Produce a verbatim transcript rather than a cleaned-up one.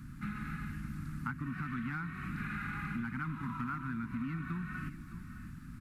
Ha cruzado ya la gran portalada del nacimiento